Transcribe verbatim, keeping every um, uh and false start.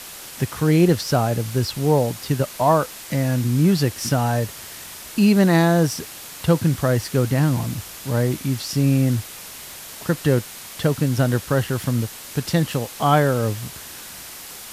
the creative side of this world to the art and music side, even as token price go down, right? You've seen crypto tokens under pressure from the potential ire of